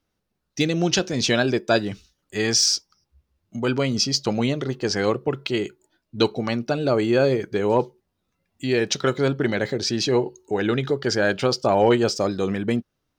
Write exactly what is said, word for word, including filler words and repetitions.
Tiene mucha atención al detalle. Es, vuelvo e insisto, muy enriquecedor porque documentan la vida de, de Bob. Y de hecho creo que es el primer ejercicio o el único que se ha hecho hasta hoy, hasta el dos mil veinte,